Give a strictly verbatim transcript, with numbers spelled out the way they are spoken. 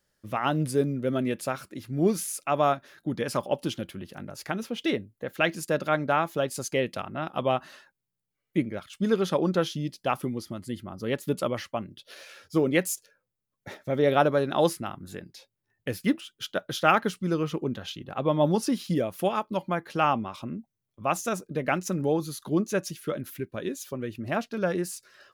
Wahnsinn, wenn man jetzt sagt, ich muss, aber gut, der ist auch optisch natürlich anders. Ich kann es verstehen. Der, vielleicht ist der Drang da, vielleicht ist das Geld da, ne? Aber wie gesagt, spielerischer Unterschied, dafür muss man es nicht machen. So, jetzt wird es aber spannend. So, und jetzt, weil wir ja gerade bei den Ausnahmen sind. Es gibt sta- starke spielerische Unterschiede, aber man muss sich hier vorab nochmal klar machen, was das, der Guns N' Roses grundsätzlich für ein Flipper ist, von welchem Hersteller ist